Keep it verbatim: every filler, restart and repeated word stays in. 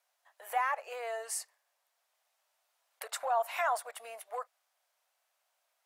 that is the twelfth house, which means we're